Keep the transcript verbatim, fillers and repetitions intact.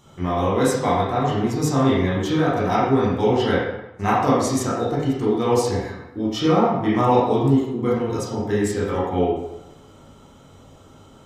Malerové si pamätám, že my sme sa o nich neučili a ten argument bol, že na to, aby si sa o takýchto udalostiach učila, by malo od nich ubehnúť aspoň päťdesiat rokov.